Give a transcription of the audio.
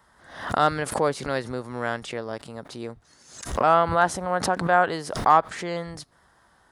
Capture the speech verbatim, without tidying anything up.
Um, and of course, you can always move them around to your liking, up to you. Um, last thing I want to talk about is options.